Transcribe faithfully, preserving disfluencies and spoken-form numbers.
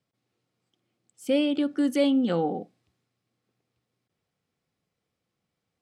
勢力図用